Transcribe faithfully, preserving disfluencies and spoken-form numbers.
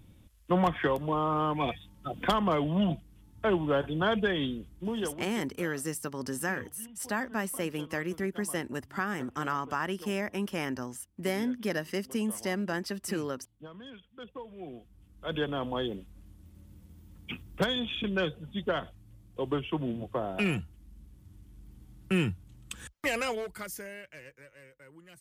No mama, kama wu. And irresistible desserts. Start by saving thirty-three percent with Prime on all body care and candles. Then get a fifteen stem bunch of tulips. Mm. Mm.